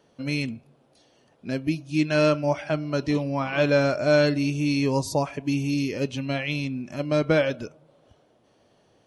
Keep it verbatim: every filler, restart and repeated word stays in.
آمين. نبينا محمد وعلى آله وصحبه أجمعين. أما بعد،